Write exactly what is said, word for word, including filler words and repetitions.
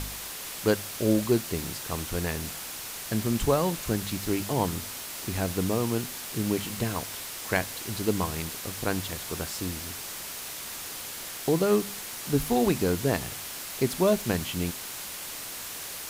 But all good things come to an end, and from twelve twenty-three on, we have the moment in which doubt crept into the mind of Francesco d'Assisi. Although, before we go there, it's worth mentioning